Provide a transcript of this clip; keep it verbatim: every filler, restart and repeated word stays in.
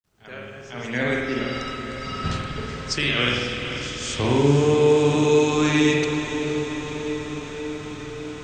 Sí, a ver. Soy